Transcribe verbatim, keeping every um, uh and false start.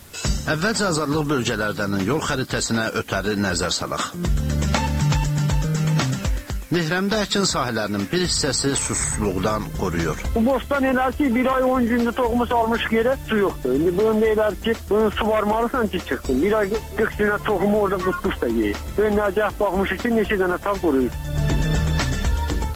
Əvvəlcə azadlıq bölgələrdən yol xəritəsinə ötəri nəzər salaq. Nehrəmdə əkin sahələrinin bir hissəsi susuzluqdan qoruyur. Bu bostan elər ki, bir ay on gündə toxumu salmış yerə su yoxdur. İndi bunun deyilər ki, bunun su varmalısan ki, çıxsın. Bir ay qırx günə toxumu orada qutmuş da yeyir. Ben nəcəh baxmışıq ki, neçə dənə tam qoruyur.